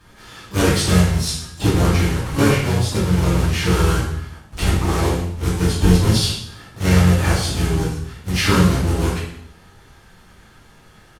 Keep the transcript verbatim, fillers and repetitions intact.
That extends to larger professionals that we want to ensure can grow with this business, and it has to do with ensuring that we look